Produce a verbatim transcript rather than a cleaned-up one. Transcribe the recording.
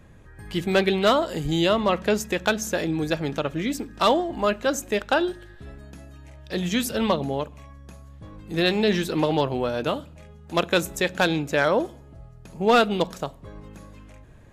كيف ما قلنا هي مركز ثقل السائل المزاح من طرف الجسم أو مركز ثقل الجزء المغمور. إذا عندنا الجزء المغمور هو هذا، مركز الثقل نتاعو هو هذه النقطة.